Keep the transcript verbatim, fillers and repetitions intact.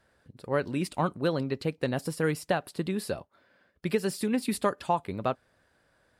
or at least aren't willing to take the necessary steps to do so. Because as soon as you start talking about